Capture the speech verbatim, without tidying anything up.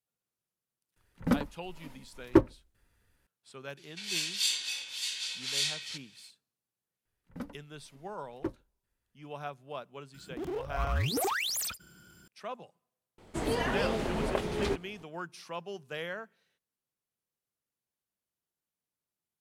I've told you these things so that in me you may have peace. In this world you will have what? What does he say? You will have trouble. Now, what's interesting to me, the word trouble there